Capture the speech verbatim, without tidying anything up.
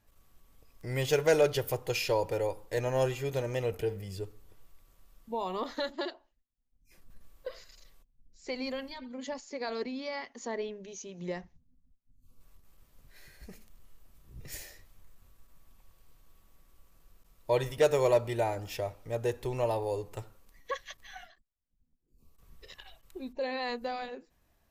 Il mio cervello oggi ha fatto sciopero e non ho ricevuto nemmeno il preavviso. Buono. Se l'ironia bruciasse calorie, sarei invisibile. Ho litigato con la bilancia, mi ha detto uno alla volta. Tremenda questa.